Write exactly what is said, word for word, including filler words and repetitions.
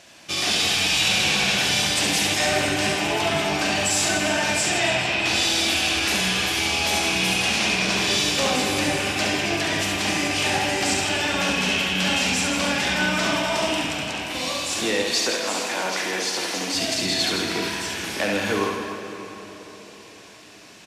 Yeah, just that kind of power trio stuff from the sixties is really good. And the Who